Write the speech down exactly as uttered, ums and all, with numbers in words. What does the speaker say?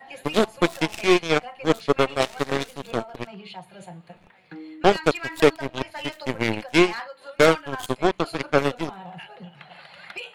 в посещениях Господа нашего Иисуса Христа. Он, как и всякий благочестивый людей, каждую субботу приходил